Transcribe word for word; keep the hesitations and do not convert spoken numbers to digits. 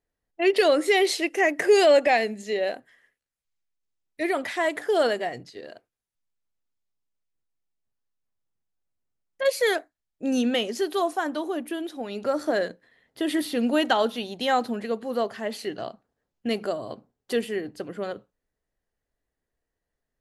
有种现实开课的感觉，有种开课的感觉。但是你每次做饭都会遵从一个很就是循规蹈矩，一定要从这个步骤开始的那个，就是怎么说呢？